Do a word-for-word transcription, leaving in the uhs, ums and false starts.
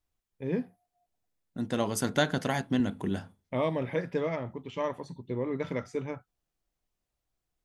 ايه. انت لو غسلتها كانت راحت منك كلها. اه ما لحقت بقى، ما كنتش اعرف اصلا، كنت بقول لك داخل اغسلها.